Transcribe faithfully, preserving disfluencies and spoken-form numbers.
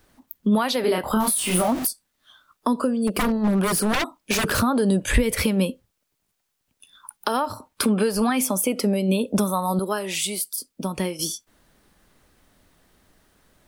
Moi, j'avais la croyance suivante. En communiquant mon besoin, je crains de ne plus être aimée. Or, ton besoin est censé te mener dans un endroit juste dans ta vie.